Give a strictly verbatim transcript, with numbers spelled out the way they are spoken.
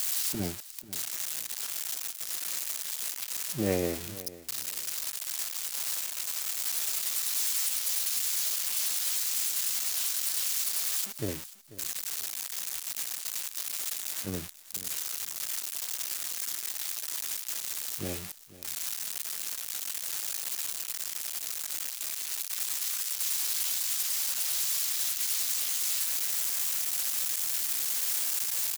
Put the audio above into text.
네. 네. 네. 음. 네.